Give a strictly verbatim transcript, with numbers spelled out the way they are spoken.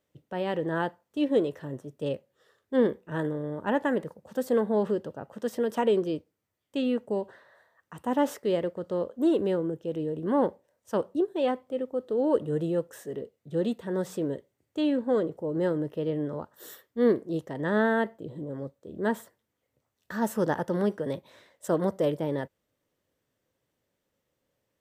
いっぱいあるなっていうふうに感じて、うん、あの改めてこう今年の抱負とか今年のチャレンジっていうこう新しくやることに目を向けるよりも、そう今やってることをより良くする、より楽しむっていう方にこう目を向けれるのは、うん、いいかなっていうふうに思っています。ああそうだ、あともう一個ね、そうもっとやりたいな